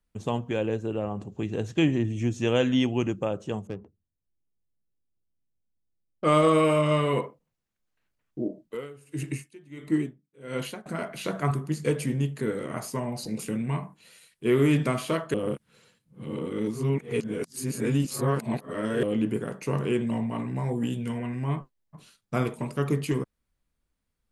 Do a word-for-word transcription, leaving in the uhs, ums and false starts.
me sens plus à l'aise dans l'entreprise? Est-ce que je, je serais libre de partir en fait? Euh, oh, euh, je, je te dirais que euh, chaque, chaque entreprise est unique euh, à son fonctionnement. Et oui, dans chaque euh, euh, zone, c'est l'histoire euh, libératoire. Et normalement, oui, normalement, dans les contrats que tu auras,